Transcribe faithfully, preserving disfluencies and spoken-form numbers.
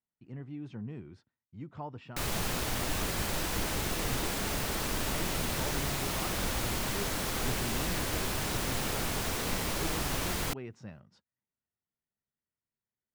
The interviews or news, you call the shots. The way it sounds.